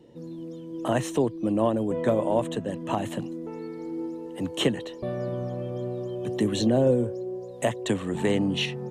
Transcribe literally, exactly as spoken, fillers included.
I thought Manana would go after that python and kill it. But there was no act of revenge